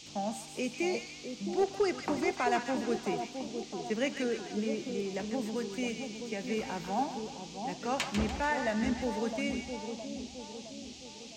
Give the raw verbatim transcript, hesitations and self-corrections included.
France était beaucoup éprouvée par la pauvreté. C'est vrai que les, les, la pauvreté qu'il y avait avant, d'accord, n'est pas la même pauvreté